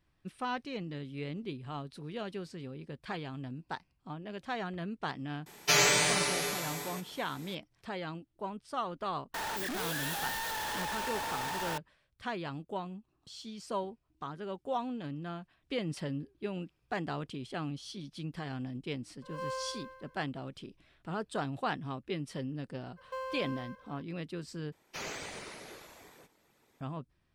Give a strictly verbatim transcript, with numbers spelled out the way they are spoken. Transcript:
发电的原理哈，主要就是有一个太阳能板啊，那个太阳能板呢放在太阳光下面，太阳光照到这个太阳能板，那它就把这个太阳光吸收，把这个光能呢变成用半导体，像矽晶太阳能电池就是矽的半导体，把它转换哈变成那个电能啊，因为就是然后